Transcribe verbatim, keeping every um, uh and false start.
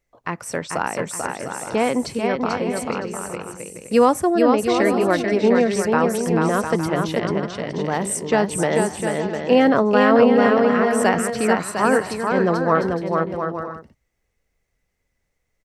Exercise. Exercise. Get into Get your body, into body space. space. You also want to make sure you are giving your spouse enough attention, attention less judgment, judgment, and allowing them access to your heart and the warmth, the warmth, warmth.